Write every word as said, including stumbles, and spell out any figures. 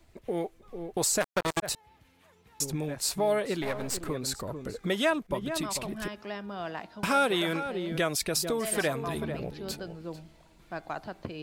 och, och, och sätta betyg motsvarar elevens kunskaper med hjälp av betygskritik. Det här är ju en ganska stor förändring mot